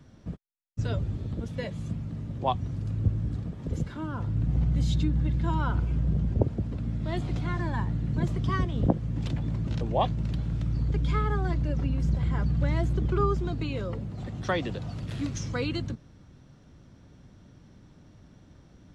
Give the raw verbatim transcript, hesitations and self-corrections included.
So, what's this? What? This car. This stupid car. Where's the Cadillac? Where's the caddy? The what? The Cadillac that we used to have. Where's the Bluesmobile? I traded it. You traded the